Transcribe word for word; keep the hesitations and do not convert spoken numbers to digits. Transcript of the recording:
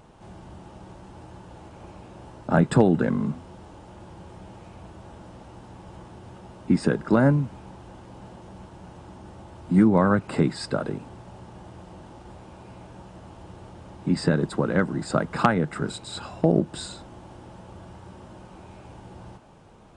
I told him. He said, "Glenn, you are a case study." He said it's what every psychiatrist hopes.